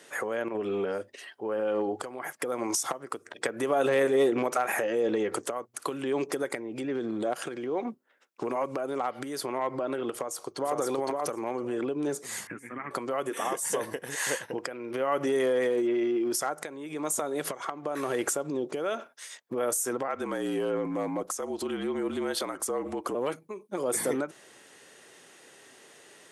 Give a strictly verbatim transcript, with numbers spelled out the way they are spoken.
حيوان وال... و... وكم واحد كده من اصحابي، كنت كانت دي بقى اللي هي الايه المتعه الحقيقيه ليا. كنت اقعد كل يوم كده، كان يجي لي بالاخر اليوم ونقعد بقى نلعب بيس ونقعد بقى نغلب فاس. كنت بقعد اغلبه انا اكتر ما هو بيغلبني الصراحه. كان بيقعد يتعصب وكان بيقعد ي... ي... وساعات كان يجي مثلا ايه فرحان بقى انه هيكسبني وكده، بس بعد ما ي... ما ما اكسبه طول اليوم يقول لي ماشي انا هكسبك بكره واستنى